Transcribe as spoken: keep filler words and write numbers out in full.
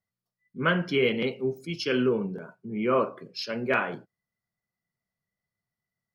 Mantiene uffici a Londra, New York, Shanghai.